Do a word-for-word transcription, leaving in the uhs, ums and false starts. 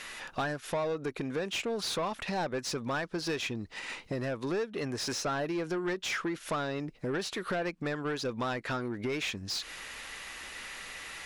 I have followed the conventional, soft habits of my position and have lived in the society of the rich, refined, aristocratic members of my congregations.